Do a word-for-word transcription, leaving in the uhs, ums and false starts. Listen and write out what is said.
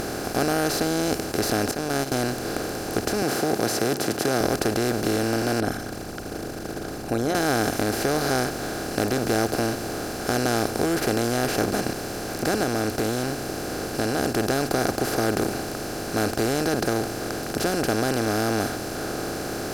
Ɔno ara nso ne Asantehene Otumfo Osei Tutu a ɔtɔ da abien no nana. Onyaa mfe ɔha na dubiako ana ɔrehwɛ n'ani ahwɛban. Ghana Mampanyin Nana Addo Dankwa Akufo-Addo, Mampanyin Dadaw John Dramani Mahama